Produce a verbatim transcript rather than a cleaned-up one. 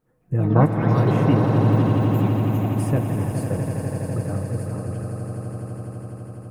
They are not my sheep, except in the without nostalgia.